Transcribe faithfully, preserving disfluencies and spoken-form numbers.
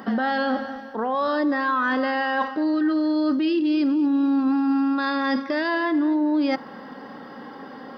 بل ران على قلوبهم ما كانوا يكسبون